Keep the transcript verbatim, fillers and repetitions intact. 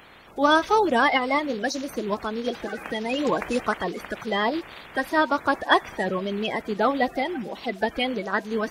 وفور إعلان المجلس الوطني الفلسطيني وثيقة الاستقلال، تسابقت أكثر من مئة دولة محبة للعدل